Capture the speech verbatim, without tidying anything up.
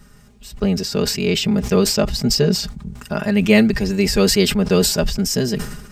spleens association with those substances. Uh, and again, because of the association with those substances, it